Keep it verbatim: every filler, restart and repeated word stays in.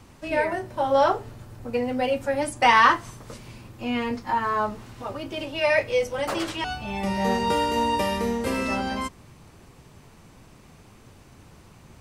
We are with Polo. We're getting him ready for his bath. And um, what we did here is one of these, and um,